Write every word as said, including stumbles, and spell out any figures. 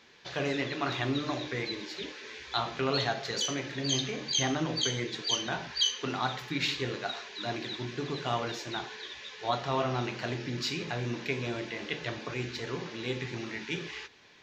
ఇక్కడ ఏంటంటే మనం హెన్నను ఉపయోగించి పిల్లలు హ్యాచ్ చేస్తాం. ఇక్కడ ఏంటంటే హెన్నను ఉపయోగించకుండా కొన్ని ఆర్టిఫిషియల్గా దానికి గుడ్డుకు కావలసిన వాతావరణాన్ని కల్పించి, అవి ముఖ్యంగా ఏమిటి అంటే టెంపరేచరు, రిలేటివ్ హ్యూమిడిటీ,